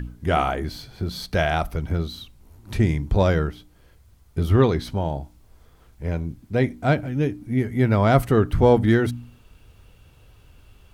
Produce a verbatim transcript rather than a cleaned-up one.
guys, his staff and his team players is really small. And they, I, they, you know, after twelve years,